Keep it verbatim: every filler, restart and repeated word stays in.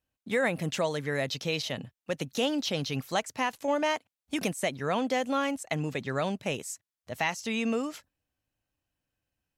You're in control of your education. With the game-changing FlexPath format, you can set your own deadlines and move at your own pace. The faster you move,